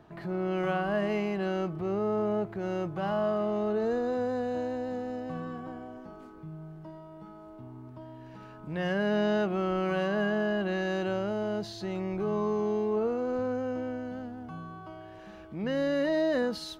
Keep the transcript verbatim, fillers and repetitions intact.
Could write a book about it. Never added a single word. Miss